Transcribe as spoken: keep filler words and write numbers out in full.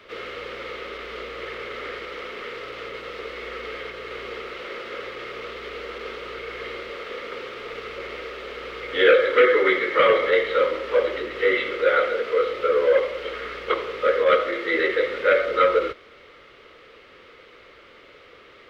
Yes, the quicker we could probably make some public indication of that, then of course the better off. Like a lot of people, they think that that's the number